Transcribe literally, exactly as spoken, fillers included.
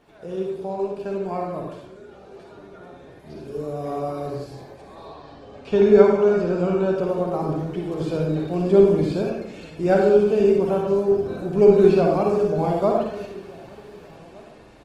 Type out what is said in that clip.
এই ফল খেল মহাৰণত খেলুৱৈসকলে যেনেধৰণে তেওঁলোকৰ নামভৰ্তি কৰিছে, পঞ্জীয়ন কৰিছে, ইয়াৰ জৰিয়তে এই কথাটো উপলব্ধি হৈছে আমাৰ যে বঙাইগাঁৱত